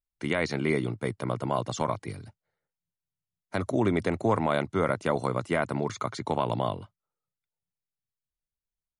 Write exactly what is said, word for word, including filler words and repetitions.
jäisen liejun peittämältä maalta soratielle. Hän kuuli, miten kuormaajan pyörät jauhoivat jäätä murskaksi kovalla maalla.